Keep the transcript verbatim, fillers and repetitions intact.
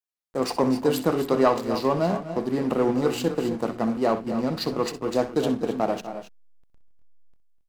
Els comitès territorials de zona podrien reunir-se per intercanviar opinions sobre els projectes en preparació.